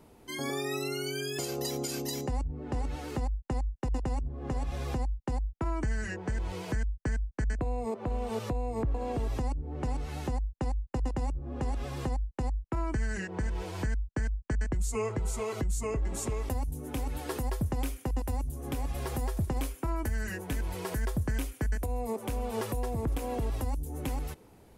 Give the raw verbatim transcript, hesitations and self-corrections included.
Insert, insert, insert, insert.